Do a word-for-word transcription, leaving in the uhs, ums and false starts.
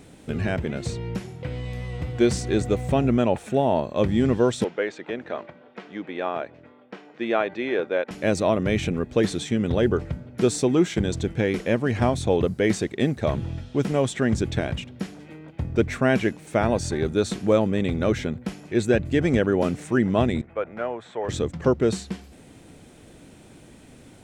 and happiness. This is the fundamental flaw of universal basic income, U B I. The idea that as automation replaces human labor, the solution is to pay every household a basic income with no strings attached. The tragic fallacy of this well-meaning notion is that giving everyone free money but no source of purpose,